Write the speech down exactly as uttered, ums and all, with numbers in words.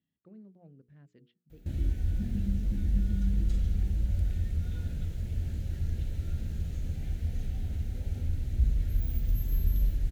Going along the passage, they...